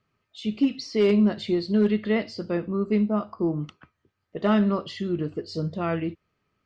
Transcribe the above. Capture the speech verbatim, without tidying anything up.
She keeps saying that she has no regrets about moving back home, but I'm not sure if it's entirely